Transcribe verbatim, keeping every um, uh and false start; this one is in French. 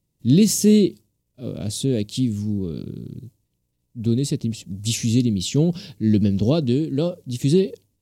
Laissez euh, à ceux à qui vous euh, donnez cette émission, diffusez l'émission, le même droit de la diffuser